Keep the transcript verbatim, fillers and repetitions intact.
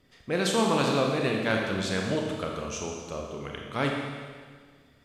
Meillä suomalaisilla on veden käyttämiseen mutkaton suhtautuminen. Kaikki